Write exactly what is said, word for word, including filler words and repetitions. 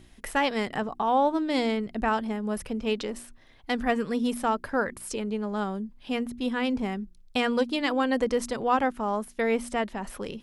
Excitement of all the men about him was contagious, and presently he saw Kurt standing alone, hands behind him, and looking at one of the distant waterfalls very steadfastly.